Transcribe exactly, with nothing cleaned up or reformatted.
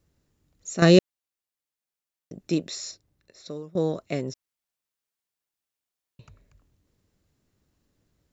Dips and